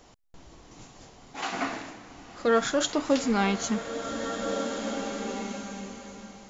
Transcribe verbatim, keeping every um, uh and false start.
хорошо что хоть знаете